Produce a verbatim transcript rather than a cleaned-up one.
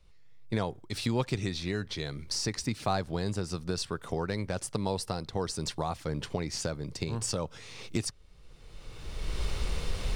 You know, if you look at his year, Jim, sixty-five wins as of this recording, that's the most on tour since Rafa in twenty seventeen. Mm. So it's